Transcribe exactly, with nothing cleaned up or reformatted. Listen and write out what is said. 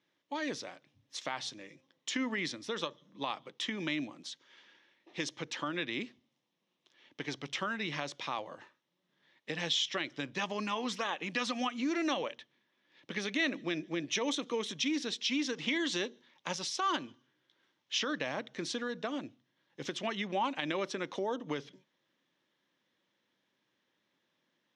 Why is that? It's fascinating. Two reasons. There's a lot, but two main ones. His paternity, because paternity has power. It has strength. The devil knows that. He doesn't want you to know it. Because again, when, when Joseph goes to Jesus, Jesus hears it as a son. Sure, Dad, consider it done. If it's what you want, I know it's in accord with